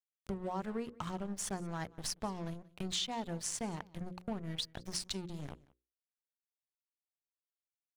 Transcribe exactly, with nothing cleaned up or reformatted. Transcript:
The watery autumn sunlight was falling, and shadows sat in the corners of the studio.